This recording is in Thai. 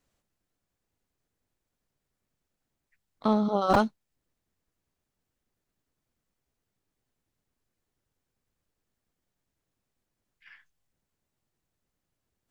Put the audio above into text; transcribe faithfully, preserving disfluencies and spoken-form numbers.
อ๋อฮะ